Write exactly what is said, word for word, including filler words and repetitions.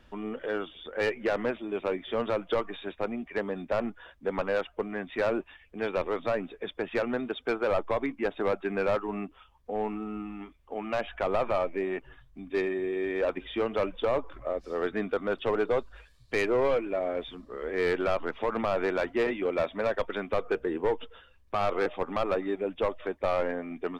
És, eh, I a més, les addiccions al joc s'estan incrementant de manera exponencial en els darrers anys, especialment després de la Covid. Ja se va generar un, un, una escalada d'addiccions al joc, a través d'internet sobretot, però les, eh, la reforma de la llei o l'esmena que ha presentat P P i Vox per reformar la llei del joc feta en temps